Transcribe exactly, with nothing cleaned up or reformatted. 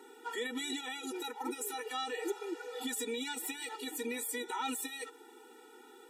फिर भी जो है उत्तर प्रदेश सरकार किस नियत से, किस सिद्धांत से